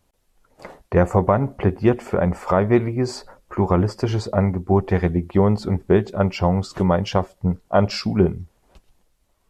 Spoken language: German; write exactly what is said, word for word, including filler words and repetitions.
Der Verband plädiert für ein freiwilliges, pluralistisches Angebot der Religions- und Weltanschauungsgemeinschaften an Schulen.